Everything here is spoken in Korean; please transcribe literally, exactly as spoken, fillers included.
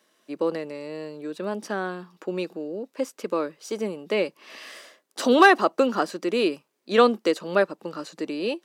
이번에는 요즘 한창 봄이고 페스티벌 시즌인데 정말 바쁜 가수들이 이런 때 정말 바쁜 가수들이